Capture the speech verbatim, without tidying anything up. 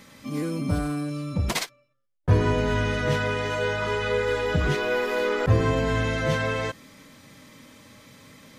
Human.